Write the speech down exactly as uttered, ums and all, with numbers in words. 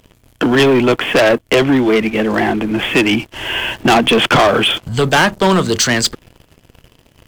really looks at every way to get around in the city, not just cars. The backbone of the transport